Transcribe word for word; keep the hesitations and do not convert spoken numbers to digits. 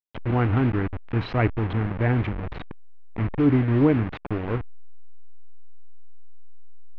one hundred disciples and evangelists, including the women's corps,